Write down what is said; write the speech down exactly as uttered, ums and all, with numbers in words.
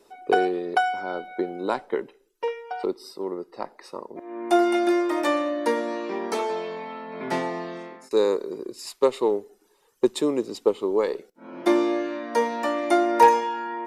they have been lacquered, so it's sort of a tack sound. It's a, it's a special, the tune is a special way.